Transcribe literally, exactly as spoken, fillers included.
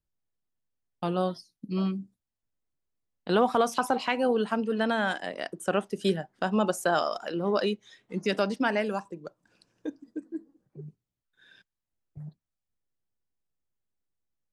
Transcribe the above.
خلاص. امم اللي هو خلاص حصل حاجة والحمد لله انا اتصرفت فيها، فاهمة؟ بس اللي هو ايه، انت ما تقعديش مع العيال لوحدك بقى.